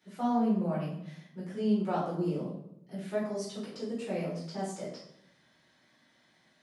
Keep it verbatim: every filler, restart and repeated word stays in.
The following morning, McLean brought the wheel, and Freckles took it to the trail to test it.